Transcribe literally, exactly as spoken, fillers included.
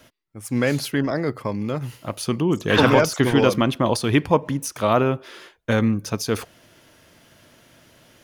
Das ist im Mainstream angekommen, ne? Absolut. Ja, ich habe auch das Gefühl, geworden. dass manchmal auch so Hip-Hop-Beats gerade, ähm, das hat es ja